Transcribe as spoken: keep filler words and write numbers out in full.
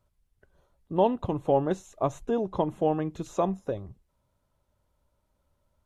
Nonconformists are still conforming to something.